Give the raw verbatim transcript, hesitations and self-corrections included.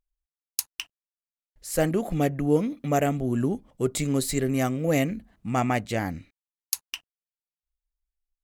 Sanduk maduong' marambulu oting'o sirni ang'wen ma majan.